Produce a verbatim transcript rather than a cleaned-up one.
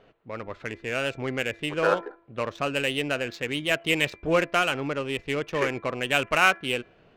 Bueno, pues felicidades, muy merecido. Dorsal de leyenda del Sevilla. Tienes puerta, la número dieciocho en Cornellà al Prat, y el